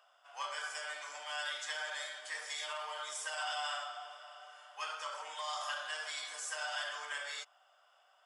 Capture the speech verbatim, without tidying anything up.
وبث منهما رجالا كثيرا ونساء واتقوا الله الذي تساءلون به